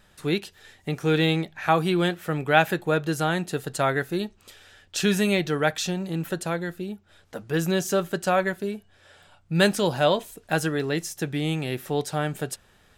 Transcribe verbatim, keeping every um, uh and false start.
this week, including how he went from graphic web design to photography, choosing a direction in photography, the business of photography, mental health as it relates to being a full-time photographer,